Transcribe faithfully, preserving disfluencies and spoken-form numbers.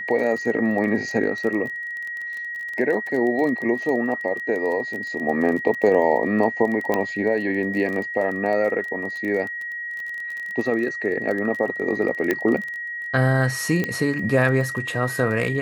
pueda ser muy necesario hacerlo. Creo que hubo incluso una parte dos en su momento, pero no fue muy conocida y hoy en día no es para nada reconocida. ¿Tú sabías que había una parte dos de la película? Ah, sí, sí, ya había escuchado sobre ella.